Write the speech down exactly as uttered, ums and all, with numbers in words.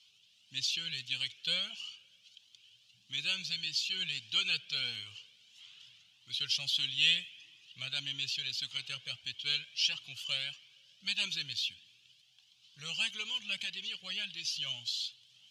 messieurs les directeurs, mesdames et messieurs les donateurs, monsieur le chancelier, madame et messieurs les secrétaires perpétuels, chers confrères, mesdames et messieurs, le règlement de l'Académie royale des sciences